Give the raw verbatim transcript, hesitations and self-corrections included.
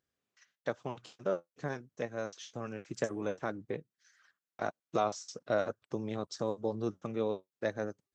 একটা ফোন কিনবা, এখানে দেখা যাচ্ছে সব ধরনের ফিচার গুলো থাকবে। আ প্লাস আ তুমি হচ্ছে বন্ধুর সঙ্গেও দেখা যাচ্ছে